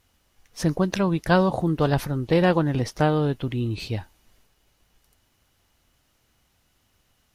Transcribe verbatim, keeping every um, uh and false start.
Se encuentra ubicado junto a la frontera con el estado de Turingia.